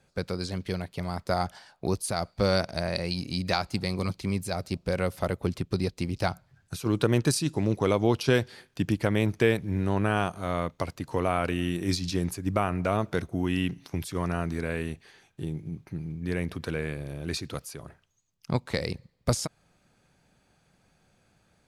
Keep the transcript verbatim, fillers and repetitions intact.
rispetto ad esempio a una chiamata WhatsApp, eh, i, i dati vengono ottimizzati per fare quel tipo di attività. Assolutamente sì, comunque la voce tipicamente non ha uh, particolari esigenze di banda, per cui funziona direi in, direi in tutte le, le situazioni. Ok, passiamo.